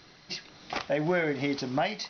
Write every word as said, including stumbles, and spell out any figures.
They were in here to mate.